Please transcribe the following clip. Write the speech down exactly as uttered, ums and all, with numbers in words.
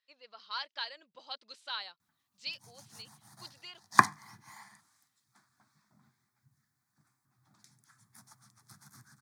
ਦੇ ਵਿਵਹਾਰ ਕਾਰਨ ਬਹੁਤ ਗੁੱਸਾ ਆਇਆ। ਜੇ ਉਸ ਨੇ ਕੁਝ ਦੇਰ